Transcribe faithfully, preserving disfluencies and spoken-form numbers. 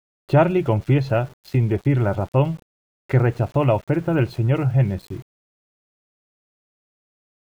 Charlie confiesa, sin decir la razón, que rechazó la oferta del señor Hennessy.